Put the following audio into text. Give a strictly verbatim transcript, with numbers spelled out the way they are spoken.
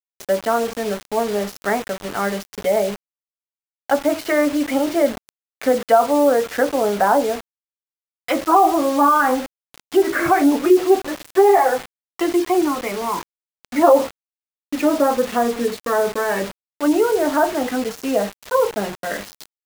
that Jonathan the Foremost rank of an artist today. A picture he painted could double or triple in value. It's all a lie. He's growing weak with despair. Does he paint all day long? No. He draws advertisements for our bread. When you and your husband come to see us, telephone first.